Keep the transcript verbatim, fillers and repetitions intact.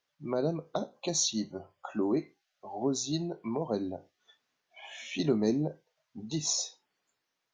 Madame A. Cassive, Chloé, Rosine Morel, Philomèle, dix.